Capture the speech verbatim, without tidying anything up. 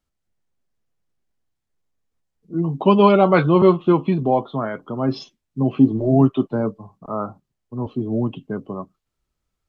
Eu- Quando eu era mais novo, eu, eu fiz boxe uma época, mas não fiz muito tempo. Ah, eu não fiz muito tempo, não.